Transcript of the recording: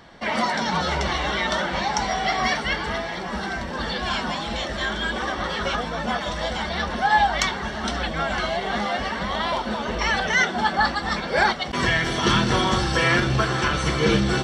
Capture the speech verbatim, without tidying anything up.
แรงฟ้านอนแรงมันอาจจะเกิด